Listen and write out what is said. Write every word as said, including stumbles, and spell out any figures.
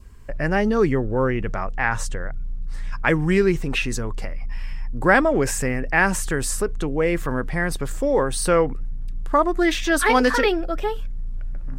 And I know you're worried about Aster. I really think she's okay. Grandma was saying Aster slipped away from her parents before, so probably she just I'm wanted coming, to... I'm coming, okay?